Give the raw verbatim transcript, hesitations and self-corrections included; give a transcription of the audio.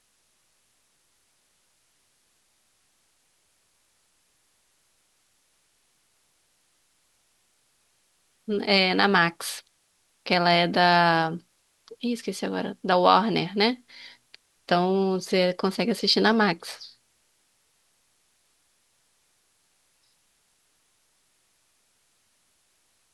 É na Max, que ela é da. Ih, esqueci agora. Da Warner, né? Então você consegue assistir na Max.